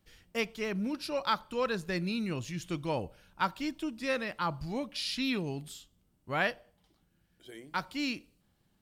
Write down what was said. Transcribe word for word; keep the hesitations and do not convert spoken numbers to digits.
Es que muchos actores de niños used to go. Aquí tú tienes a Brooke Shields, right? Sí. Aquí,